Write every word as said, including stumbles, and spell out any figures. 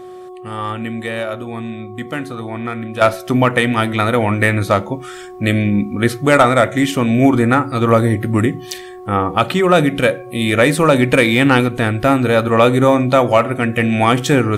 ನಿಮಗೆ ಅದು ಒಂದು ಡಿಪೆಂಡ್ಸ್. ಅದು ಒನ್ ನಿಮ್ಗೆ ಜಾಸ್ತಿ ತುಂಬ ಟೈಮ್ ಆಗಿಲ್ಲ ಅಂದರೆ ಒನ್ ಡೇನೂ ಸಾಕು. ನಿಮ್ಮ ರಿಸ್ಕ್ ಬೇಡ ಅಂದರೆ ಅಟ್ಲೀಸ್ಟ್ ಒಂದು ಮೂರು ದಿನ ಅದರೊಳಗೆ ಇಟ್ಬಿಡಿ. ಅಕ್ಕಿ ಒಳಗೆ ಇಟ್ಟರೆ, ಈ ರೈಸ್ ಒಳಗೆ ಇಟ್ಟರೆ ಏನಾಗುತ್ತೆ ಅಂತ ಅಂದರೆ ಅದರೊಳಗಿರೋವಂಥ ವಾಟರ್ ಕಂಟೆಂಟ್, ಮಾಯಿಶ್ಚರ್ ಇರುತ್ತೆ,